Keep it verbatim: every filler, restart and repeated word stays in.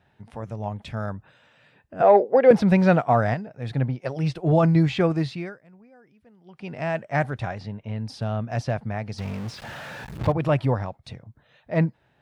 for the long term. Oh, we're doing some things on our end. There's going to be at least one new show this year, and we are even looking at advertising in some S F magazines, but we'd like your help too. And